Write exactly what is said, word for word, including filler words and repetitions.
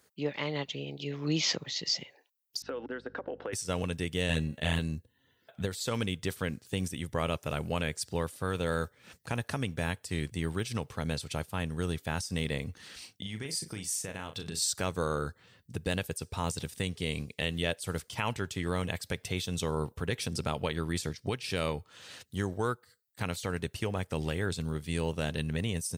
your energy and your resources in. So there's a couple of places I want to dig in, and there's so many different things that you've brought up that I want to explore further. Kind of coming back to the original premise, which I find really fascinating. You basically set out to discover the benefits of positive thinking, and yet sort of counter to your own expectations or predictions about what your research would show. Your work kind of started to peel back the layers and reveal that in many instances,